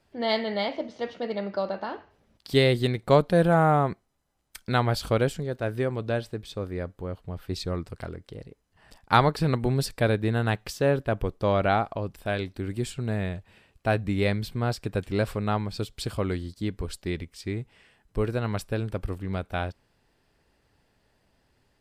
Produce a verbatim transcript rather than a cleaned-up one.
Ναι, ναι, ναι, θα επιστρέψουμε δυναμικότατα. Και γενικότερα να μας συγχωρέσουν για τα δύο μοντάριστα επεισόδια που έχουμε αφήσει όλο το καλοκαίρι. Άμα ξαναμπούμε σε καραντίνα, να ξέρετε από τώρα ότι θα λειτουργήσουν τα ντι εμς μας και τα τηλέφωνά μας ως ψυχολογική υποστήριξη. Μπορείτε να μας στέλνετε τα προβλήματά σας.